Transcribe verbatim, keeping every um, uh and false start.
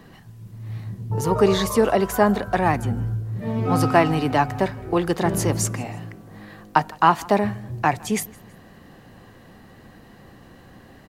Звукорежиссер Александр Радин. Музыкальный редактор Ольга Троцевская. От автора артист